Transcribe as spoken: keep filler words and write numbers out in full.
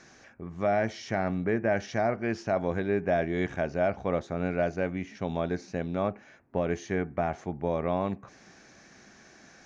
و شنبه در شرق سواحل دریای خزر، خراسان رضوی، شمال سمنان بارش برف و باران